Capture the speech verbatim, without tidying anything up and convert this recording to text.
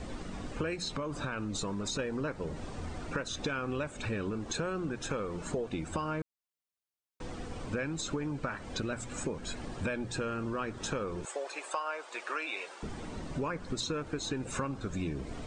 Place both hands on the same level. Press down left heel and turn the toe forty-five. Then swing back to left foot, then turn right toe forty-five degree in. Wipe the surface in front of you.